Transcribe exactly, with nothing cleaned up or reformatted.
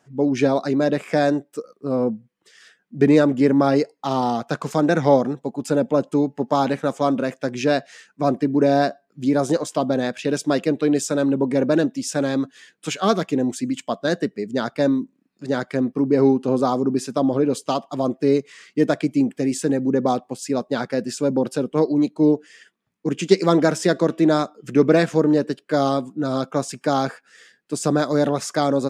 bohužel Aimé Dechent, Biniam Girmay a Taco van der Horn, pokud se nepletu, po pádech na Flandrech, takže Vanty bude výrazně oslabené. Přijede s Mikem Toynisenem nebo Gerbenem Thiesenem, což ale taky nemusí být špatné typy. V nějakém, v nějakém průběhu toho závodu by se tam mohli dostat a Vanty je taky tým, který se nebude bát posílat nějaké ty své borce do toho úniku. Určitě Ivan Garcia Cortina v dobré formě teďka na klasikách, to samé Ojar Lascano, za